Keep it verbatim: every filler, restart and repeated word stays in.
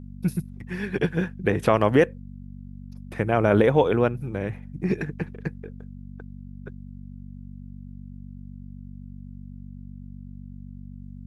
để cho nó biết thế nào là lễ hội luôn đấy.